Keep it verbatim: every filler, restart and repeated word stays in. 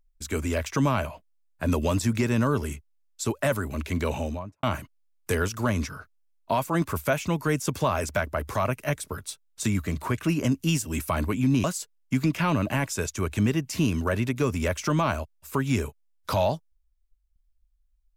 go the extra mile, and the ones who get in early so everyone can go home on time. There's Grainger, offering professional-grade supplies backed by product experts so you can quickly and easily find what you need. Plus, you can count on access to a committed team ready to go the extra mile for you. Call,